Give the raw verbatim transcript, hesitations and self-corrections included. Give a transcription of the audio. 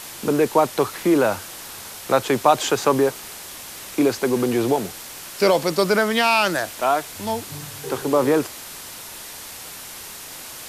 Będę kładł to chwilę. Raczej patrzę sobie, ile z tego będzie złomu. Tropy to drewniane. Tak? No. To chyba wielce.